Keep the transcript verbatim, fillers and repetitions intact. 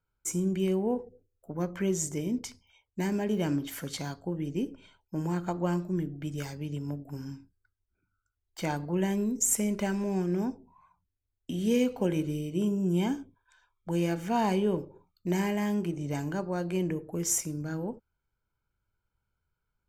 simbyewo ku bwa pulezidenti n'amalira mu kifo kyakubiri mu mwaka gwa nkumi bbiri abiri mu gumu. Kyagulanyi Ssentamu ono yeekolera erinnya bwe yavaayo n'alangirira nga bw'agenda okwesimbawo